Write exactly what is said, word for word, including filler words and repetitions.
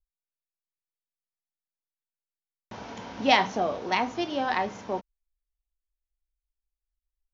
Yeah, so last video I spoke